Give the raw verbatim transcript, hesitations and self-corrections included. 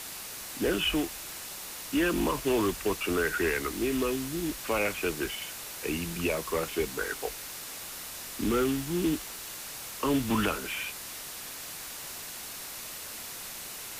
Nanso ye ma ho report na hwe no me mangu fire service ayi bia akra se beko mangu ambulance